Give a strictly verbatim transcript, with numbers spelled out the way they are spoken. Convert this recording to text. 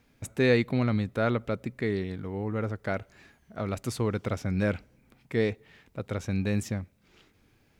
Hablaste ahí como la mitad de la plática y lo voy a volver a sacar. Hablaste sobre trascender, que la trascendencia.